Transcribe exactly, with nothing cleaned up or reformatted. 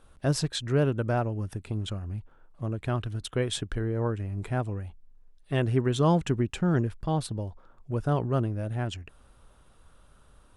Essex dreaded a battle with the king's army on account of its great superiority in cavalry, and he resolved to return, if possible, without running that hazard.